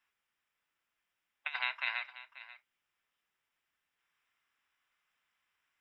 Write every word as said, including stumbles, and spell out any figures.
Uhum, uhum, uhum, uhum.